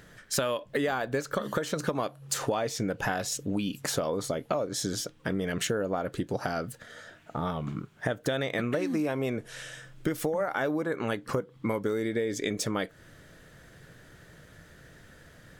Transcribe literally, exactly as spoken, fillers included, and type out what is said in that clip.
So yeah, this question's come up twice in the past week. So I was like, oh, this is, I mean, I'm sure a lot of people have, um, have done it. And lately, I mean, before I wouldn't like put mobility days into my